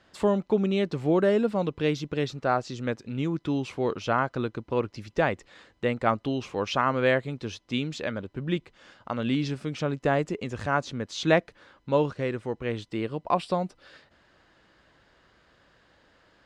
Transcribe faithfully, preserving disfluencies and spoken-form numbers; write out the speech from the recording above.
Het platform combineert de voordelen van de Prezi-presentaties met nieuwe tools voor zakelijke productiviteit. Denk aan tools voor samenwerking tussen teams en met het publiek, analysefunctionaliteiten, integratie met Slack, mogelijkheden voor presenteren op afstand